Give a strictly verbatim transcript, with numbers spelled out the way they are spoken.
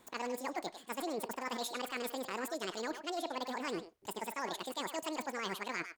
Pravidelnící útoky. Za zveřejnění se postavila tehdejší americká ministryně spravedlnosti Janet Reno, na něj, že povede k jeho odhalení. Přesně to se stalo, když Kačinského z Filcení rozpoznala jeho švagrová.